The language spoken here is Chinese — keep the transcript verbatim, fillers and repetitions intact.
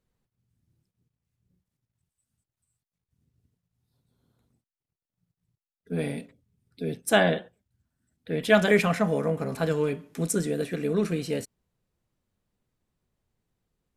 对，对，在对这样在日常生活中，可能他就会不自觉的去流露出一些